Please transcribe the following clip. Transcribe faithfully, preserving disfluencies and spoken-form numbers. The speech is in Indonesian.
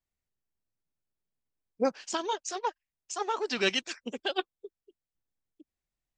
Loh, sama, sama, sama aku juga gitu.